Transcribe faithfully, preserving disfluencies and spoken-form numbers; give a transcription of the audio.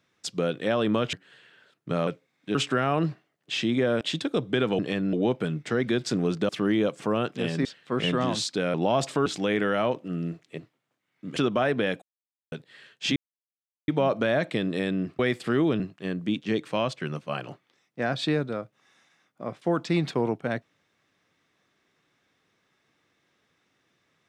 But Allie Much, uh, first round, she uh, she took a bit of a and whooping. Trey Goodson was done three up front yes, and, first and round. just uh, lost first, laid her out and, and to the buyback. But she bought back and, and way through and, and beat Jake Foster in the final. Yeah, she had a, a fourteen total pack.